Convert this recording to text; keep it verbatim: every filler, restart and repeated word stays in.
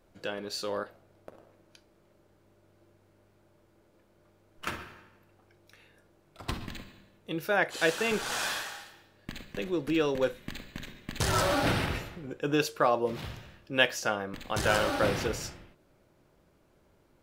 dinosaur. In fact, I think I think we'll deal with this problem next time on Dino Crisis.